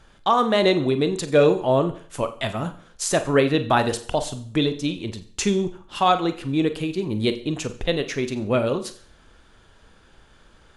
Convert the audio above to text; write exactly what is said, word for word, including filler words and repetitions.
Are men and women to go on forever, separated by this possibility into two hardly communicating and yet interpenetrating worlds?